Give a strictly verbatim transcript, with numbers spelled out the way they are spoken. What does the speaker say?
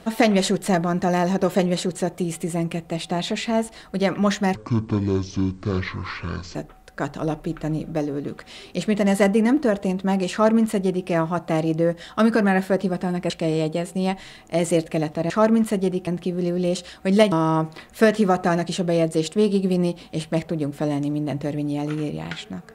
A Fenyves utcában található Fenyves utca tíz tizenkettes társasház, ugye most már kötelező társasházakat alapítani belőlük. És miután ez eddig nem történt meg, és harmincegyedike a határidő, amikor már a földhivatalnak ezt kell jegyeznie, ezért kellett a harmincegyediken kívüli ülés, hogy legyen a földhivatalnak is a bejegyzést végigvinni, és meg tudjunk felelni minden törvényi előírásnak.